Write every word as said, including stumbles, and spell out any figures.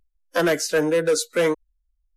and extended spring.